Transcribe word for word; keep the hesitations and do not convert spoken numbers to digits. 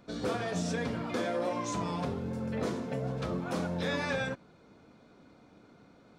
Everybody's singing their own song.